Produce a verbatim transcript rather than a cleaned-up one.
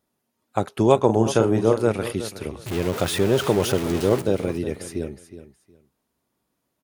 Actúa como un servidor de registro y en ocasiones como servidor de redirección.